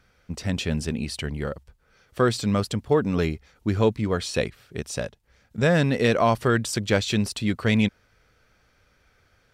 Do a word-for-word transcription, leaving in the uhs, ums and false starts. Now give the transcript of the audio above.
tensions in Eastern Europe. First and most importantly, we hope you are safe, it said. Then it offered suggestions to Ukrainian